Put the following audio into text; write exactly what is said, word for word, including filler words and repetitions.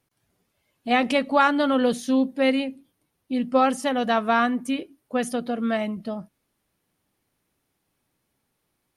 E anche quando non lo superi, il porselo davanti, questo tormento.